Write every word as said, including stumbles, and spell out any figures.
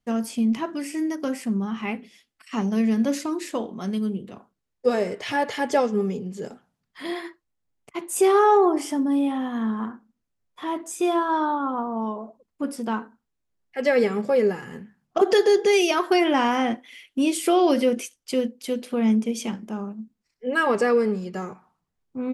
表情，她不是那个什么，还砍了人的双手吗？那个女的，对，她她叫什么名字？她叫什么呀？她叫不知道。她叫杨慧兰。哦，对对对，杨慧兰，你一说我就就就突然就想到了。那我再问你一道，嗯，